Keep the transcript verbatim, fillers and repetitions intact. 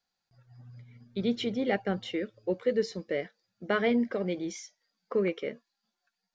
Il étudie la peinture auprès de son père, Barend Cornelis Koekkoek.